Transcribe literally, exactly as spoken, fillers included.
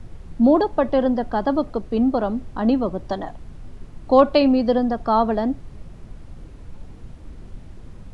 மூடப்பட்டிருந்த கதவுக்கு பின்புறம் அணிவகுத்தனர். கோட்டை மீதிருந்த காவலன்